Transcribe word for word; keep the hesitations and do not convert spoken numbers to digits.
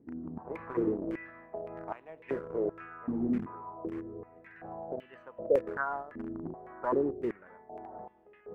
Highlight देखो तो मुझे सबसे अच्छा पेरिंग टीम लगा।